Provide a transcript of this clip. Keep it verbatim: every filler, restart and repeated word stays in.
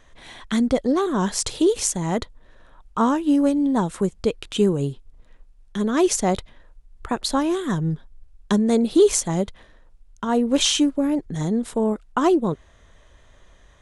and at last he said, "Are you in love with Dick Dewy?" And I said, "Perhaps I am." And then he said, "I wish you weren't then, for I want